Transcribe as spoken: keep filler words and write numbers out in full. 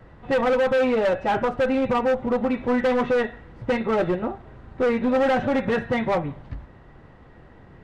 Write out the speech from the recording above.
ভালো কথা ওই চার পাঁচটা দিনই পাবো পুরোপুরি ফুল টাইম বসে স্পেন্ড করার জন্য। তো এই দুটো আশা করি বেস্ট টাইম ফর মি।